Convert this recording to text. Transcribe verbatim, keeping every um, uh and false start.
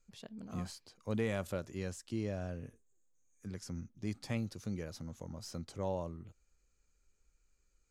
För sig, men, just, ja. Och det är för att E S G är liksom, det är tänkt att fungera som någon form av central